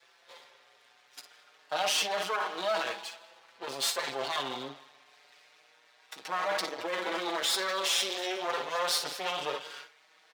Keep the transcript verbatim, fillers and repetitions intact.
All she ever wanted was a stable home. The product of a broken home herself, she knew what it was to feel the